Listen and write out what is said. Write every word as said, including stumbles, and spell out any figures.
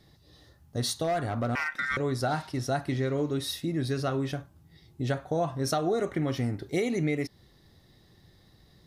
da história. Abraão gerou Isaac, Isaac gerou dois filhos, Esaú e Jacó. Esaú era o primogênito. Ele merecia